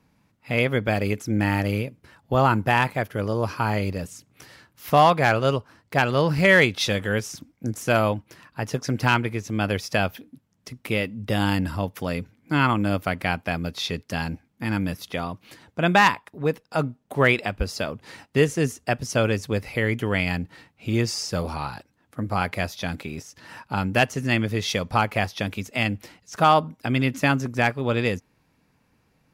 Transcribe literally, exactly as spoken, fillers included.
Hey everybody, it's Maddie. Well, I'm back after a little hiatus. Fall got a little got a little hairy, sugars, and so I took some time to get some other stuff to get done, hopefully. I don't know if I got that much shit done, and I missed y'all. But I'm back with a great episode. This is episode is with Harry Duran. He is so hot, from Podcast Junkies. Um, that's his name of his show, Podcast Junkies, and it's called, I mean, it sounds exactly what it is.